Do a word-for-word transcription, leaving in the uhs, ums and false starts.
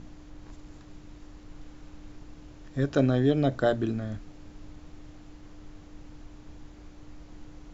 это наверно кабельное